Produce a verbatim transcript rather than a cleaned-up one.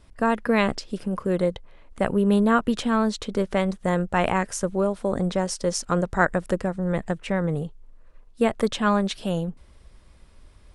God grant, he concluded, that we may not be challenged to defend them by acts of willful injustice on the part of the government of Germany. Yet the challenge came.